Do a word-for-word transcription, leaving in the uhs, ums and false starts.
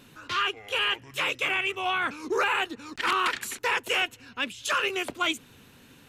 I can't take it anymore! Red Rocks! That's it! I'm shutting this place